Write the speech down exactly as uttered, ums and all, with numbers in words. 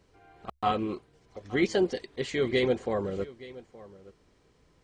Um, a recent issue of Game Informer. The